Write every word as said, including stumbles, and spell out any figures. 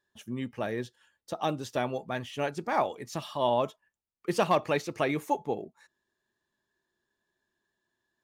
for new players to understand what Manchester United's about. It's a hard, it's a hard place to play your football.